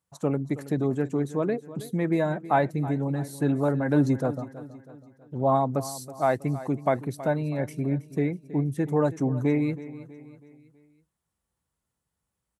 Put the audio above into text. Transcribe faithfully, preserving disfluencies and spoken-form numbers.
Olympic थे दो हज़ार चौबीस वाले, उसमें भी आई थिंक इन्होंने सिल्वर मेडल जीता था। वहाँ बस आई थिंक कोई पाकिस्तानी एथलीट थे, उनसे थोड़ा चूक गए।